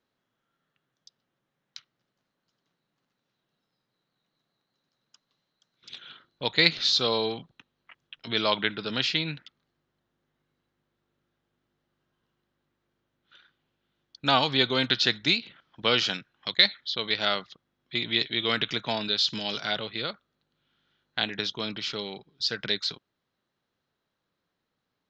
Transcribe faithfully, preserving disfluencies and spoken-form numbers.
Okay, so we logged into the machine. Now we are going to check the version. Okay, so we have we, we, we're going to click on this small arrow here, and it is going to show Citrix